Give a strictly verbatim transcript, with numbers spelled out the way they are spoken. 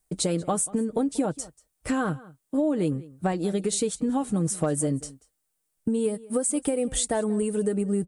Jane Austen und J K Rowling, weil ihre Geschichten hoffnungsvoll sind. Mia, você quer emprestar um livro da biblioteca?